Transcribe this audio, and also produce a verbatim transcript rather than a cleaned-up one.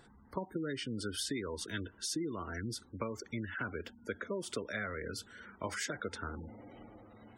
Populations of seals and sea lions both inhabit the coastal areas of Shakotan.